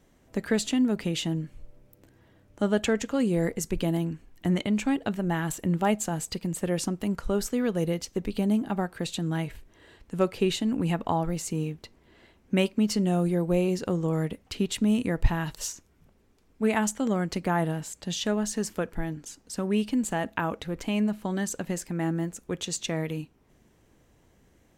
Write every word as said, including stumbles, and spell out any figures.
The Christian Vocation. The liturgical year is beginning, and the introit of the Mass invites us to consider something closely related to the beginning of our Christian life, the vocation we have all received. Make me to know your ways, O Lord, teach me your paths. We ask the Lord to guide us, to show us his footprints, so we can set out to attain the fullness of his commandments, which is charity.